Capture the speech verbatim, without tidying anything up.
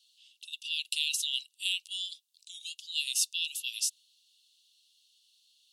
to the podcast on Apple, Google Play, Spotify.